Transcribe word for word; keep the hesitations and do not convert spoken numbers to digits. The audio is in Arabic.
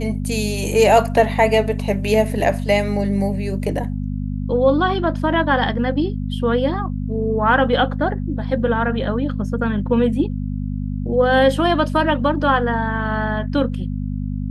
انتي ايه اكتر حاجة بتحبيها في الافلام والموفي وكده؟ والله بتفرج على أجنبي شوية وعربي أكتر، بحب العربي قوي خاصة الكوميدي. وشوية بتفرج برضو على تركي.